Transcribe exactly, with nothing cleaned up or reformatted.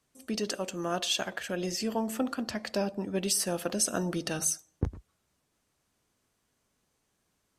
bietet automatische Aktualisierung von Kontaktdaten über die Server des Anbieters.